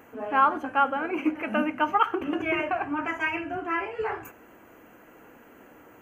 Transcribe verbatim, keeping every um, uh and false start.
तो चका दो कटा से कपड़ा मोटरसाइकिल तो उठा रही ना